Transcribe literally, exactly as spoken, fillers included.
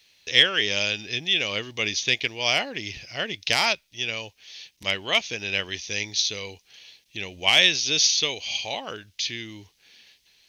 area, and, and you know, everybody's thinking, well, I already I already got, you know, my rough in and everything, so, you know, why is this so hard to